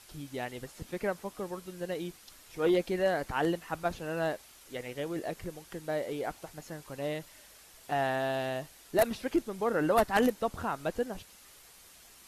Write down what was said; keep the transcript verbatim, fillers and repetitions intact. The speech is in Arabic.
اكيد يعني. بس الفكره بفكر برضو ان انا ايه شويه كده اتعلم حبه، عشان انا يعني غاوي الاكل. ممكن بقى ايه افتح مثلا قناه آه لا مش فكره من بره، اللي هو اتعلم طبخ عامه، عشان